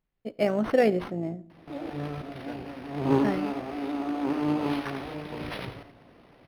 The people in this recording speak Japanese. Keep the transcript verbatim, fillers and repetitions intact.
え、え面白いですね。はい。